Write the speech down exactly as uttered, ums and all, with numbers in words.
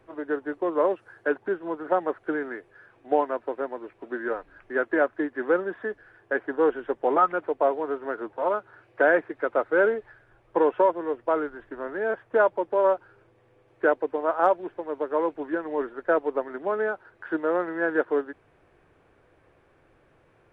ο διοικητικός λαός ελπίζουμε ότι θα μας κρίνει μόνο από το θέμα των σκουπιδιών. Γιατί αυτή η κυβέρνηση έχει δώσει σε πολλά νετοπαγόντες μέχρι τώρα, τα έχει καταφέρει προς όφελος πάλι της κοινωνίας και από τώρα και από τον Αύγουστο με το καλό που βγαίνουμε οριστικά από τα μνημόνια ξημερώνει μια διαφορετική.